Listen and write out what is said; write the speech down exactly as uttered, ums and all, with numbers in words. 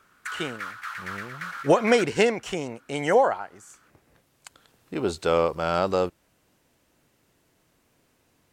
king. Mm-hmm. What made him king in your eyes? He was dope, man. I loved